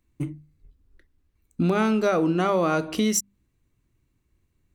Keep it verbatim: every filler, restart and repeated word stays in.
Mwanga unaoakisi